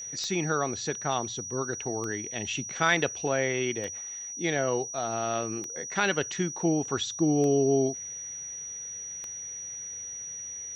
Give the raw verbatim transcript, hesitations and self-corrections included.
seen her on the sitcom Suburgatory, and she kind of played, a, you know, um, kind of a too cool for school.